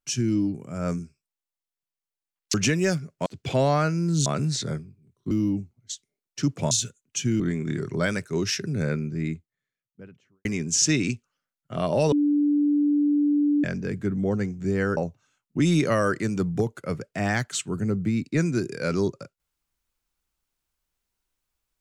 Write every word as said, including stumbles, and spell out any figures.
to um, Virginia, the ponds, ponds include two ponds, including the Atlantic Ocean and the Mediterranean Sea. Uh, all the, and uh, good morning there. We are in the book of Acts. We're going to be in the uh,